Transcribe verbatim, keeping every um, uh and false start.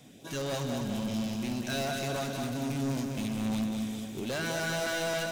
وهم بالآخرة هم يوقنون. أولئك